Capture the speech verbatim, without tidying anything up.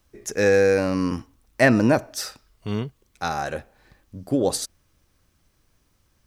Eh, ämnet mm. är gås.